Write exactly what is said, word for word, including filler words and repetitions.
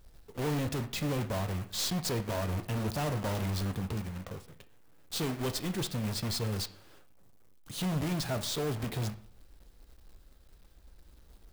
oriented to a body, suits a body, and without a body is incomplete and imperfect. So what's interesting is he says human beings have souls because